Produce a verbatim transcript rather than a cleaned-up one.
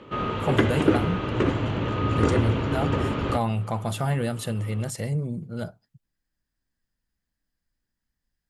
không thực tế cho lắm. Để cho nên đó. Còn còn còn Shawshank Redemption thì nó sẽ là